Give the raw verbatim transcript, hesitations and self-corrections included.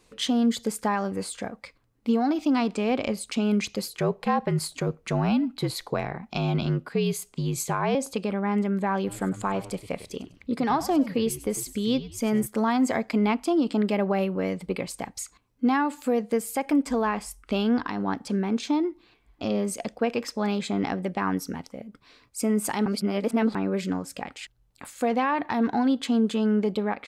change the style of the stroke. The only thing I did is change the stroke cap and stroke join to square and increase the size to get a random value from five to fifty. You can also increase the speed. Since the lines are connecting, you can get away with bigger steps. Now for the second to last thing I want to mention is a quick explanation of the bounds method, since I'm using it in my original sketch. For that, I'm only changing the direction